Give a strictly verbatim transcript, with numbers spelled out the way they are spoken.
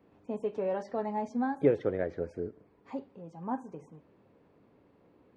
先生、今日よろしくお願いします。よろしくお願いします。はい、えー、じゃあまずですね、